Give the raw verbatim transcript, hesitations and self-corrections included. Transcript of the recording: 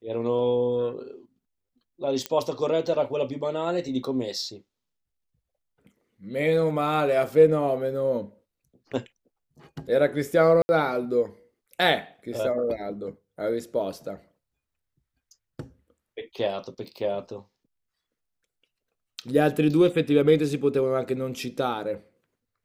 Erano... La risposta corretta era quella più banale, ti dico Messi. Meno male, a fenomeno. Era Cristiano Ronaldo. Eh, Cristiano Eh, Ronaldo, la risposta. peccato, peccato. Gli altri due effettivamente si potevano anche non citare.